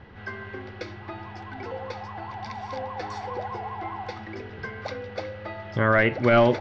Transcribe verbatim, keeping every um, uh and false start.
Alright, well,